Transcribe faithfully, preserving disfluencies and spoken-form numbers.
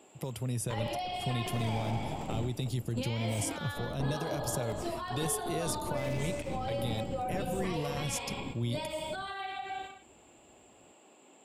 April twenty-seventh, twenty twenty-one. Uh, we thank you for joining us for another episode. This is Crime Week. Again, every last week